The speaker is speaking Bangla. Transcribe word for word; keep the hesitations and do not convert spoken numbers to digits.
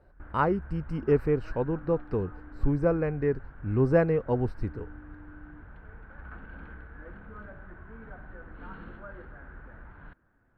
আই টি টি এফ এর সদর দপ্তর সুইজারল্যান্ডের লোজানে অবস্থিত।